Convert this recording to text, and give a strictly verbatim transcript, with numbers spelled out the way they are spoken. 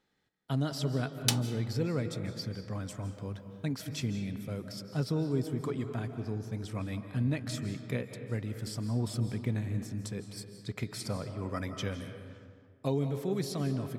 And that's a wrap for another exhilarating episode of Brian's Run Pod. Thanks for tuning in, folks. As always, we've got your back with all things running, and next week, get ready for some awesome beginner hints and tips to kickstart your running journey. Oh, and before we sign off,